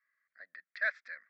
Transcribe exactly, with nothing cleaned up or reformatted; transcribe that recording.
I detest him.